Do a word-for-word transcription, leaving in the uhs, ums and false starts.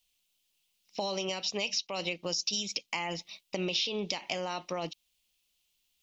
Falling Up's next project was teased as the Mission Da Ella project.